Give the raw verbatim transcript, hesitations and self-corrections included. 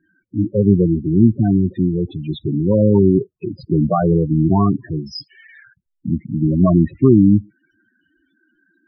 everybody's been refinancing rates have just been low. It's been buy whatever you want because the money's free.